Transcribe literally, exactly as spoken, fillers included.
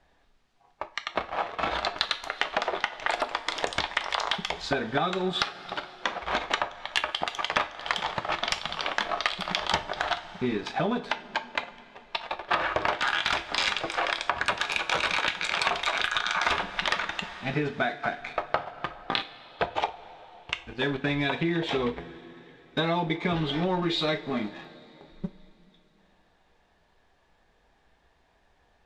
Set of goggles. His helmet. And his backpack. That's everything out of here, so that all becomes more recycling.